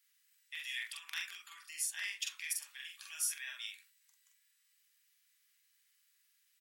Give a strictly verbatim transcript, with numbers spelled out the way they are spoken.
El director Michael Curtiz ha hecho que esta película se vea bien.